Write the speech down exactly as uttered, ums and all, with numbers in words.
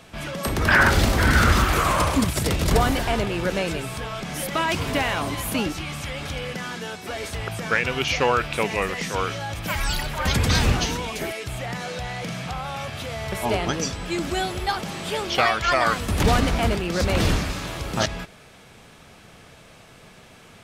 One enemy remaining. Spike down, C. Reyna was short, Killjoy was short. Oh, what? You will not kill shower, shower. One enemy remaining.